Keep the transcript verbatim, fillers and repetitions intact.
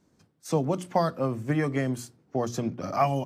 So what's part of video games for sim? Oh,